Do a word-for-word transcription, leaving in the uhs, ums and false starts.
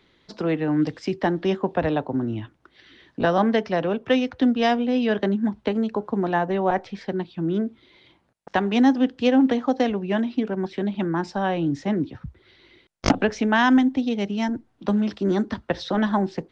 construir donde existan riesgos para la comunidad. La D O M declaró el proyecto inviable y organismos técnicos como la D O H y Cernagiomín también advirtieron riesgos de aluviones y remociones en masa e incendios. Aproximadamente llegarían dos mil quinientas personas a un sector